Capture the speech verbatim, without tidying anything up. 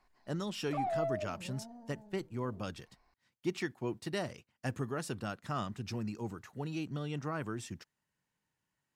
and they'll show you coverage options that fit your budget. Get your quote today at Progressive dot com to join the over twenty-eight million drivers who...